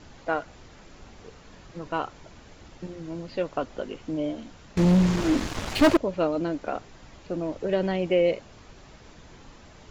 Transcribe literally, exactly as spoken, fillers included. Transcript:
たのが、うん、面白かったですね。うん。さとこさんはなんか、その占いで